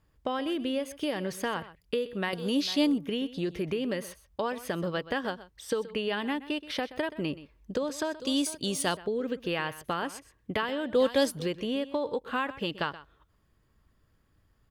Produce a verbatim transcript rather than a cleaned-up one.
Polybius के अनुसार एक मैग्नेशियन ग्रीक यूथिडेमस और संभवतः सोग्डियाना के क्षत्रप ने दो सौ तीस ईसा पूर्व के आसपास डायोडोटस द्वितीय को उखाड़ फेंका।